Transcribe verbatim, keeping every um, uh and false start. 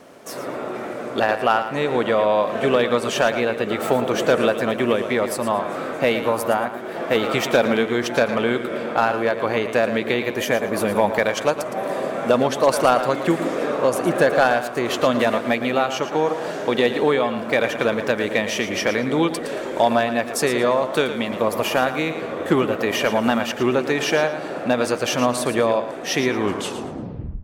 Lehet látni, hogy a gyulai gazdaság élet egyik fontos területén, a gyulai piacon a helyi gazdák, helyi kistermelők, őstermelők árulják a helyi termékeiket, és erre bizony van kereslet. De most azt láthatjuk az i té Kft. Standjának megnyilásakor, hogy egy olyan kereskedelmi tevékenység is elindult, amelynek célja több mint gazdasági, küldetése van, nemes küldetése, nevezetesen az, hogy a sérült